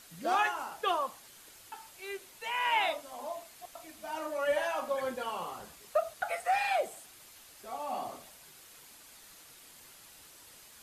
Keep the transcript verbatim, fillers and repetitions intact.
What the f is this? The whole fucking battle royale going on. What the fuck is this? Dog.